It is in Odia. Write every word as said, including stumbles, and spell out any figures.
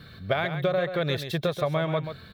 ବ୍ୟାଙ୍କ ଦ୍ୱାରା ଏକ ନିଶ୍ଚିତ ସମୟ